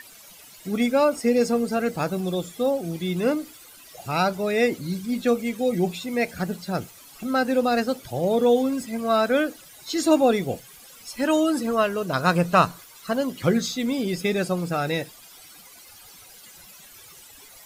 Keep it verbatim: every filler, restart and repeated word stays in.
우리가 세례성사를 받음으로써 우리는 과거에 이기적이고 욕심에 가득 찬, 한마디로 말해서 더러운 생활을 씻어버리고 새로운 생활로 나가겠다 하는 결심이 이 세례성사 안에